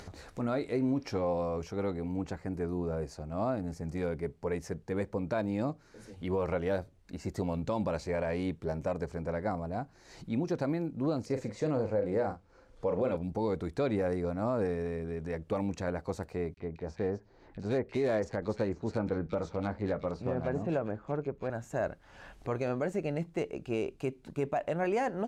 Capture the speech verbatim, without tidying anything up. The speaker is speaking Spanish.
Bueno, hay, hay mucho, yo creo que mucha gente duda de eso, ¿no? En el sentido de que por ahí se te ve espontáneo, sí, y vos en realidad hiciste un montón para llegar ahí, plantarte frente a la cámara. Y muchos también dudan si es ficción o es realidad. Por, bueno, un poco de tu historia, digo, ¿no? De, de, de actuar muchas de las cosas que, que, que haces. Entonces queda esa cosa difusa entre el personaje y la persona. Y me parece, ¿no?, lo mejor que pueden hacer. Porque me parece que en este, que, que, que en realidad no